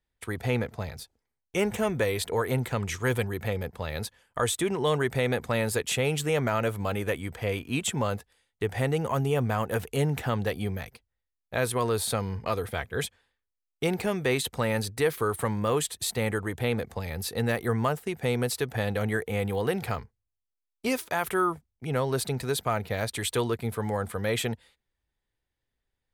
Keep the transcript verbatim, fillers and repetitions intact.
repayment plans. Income-based or income-driven repayment plans are student loan repayment plans that change the amount of money that you pay each month depending on the amount of income that you make, as well as some other factors. Income-based plans differ from most standard repayment plans in that your monthly payments depend on your annual income. If after, you know, listening to this podcast, you're still looking for more information,